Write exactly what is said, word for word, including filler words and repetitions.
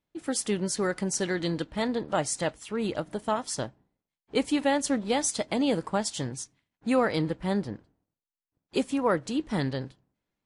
for students who are considered independent by Step three of the FAFSA. If you've answered yes to any of the questions, you are independent. If you are dependent,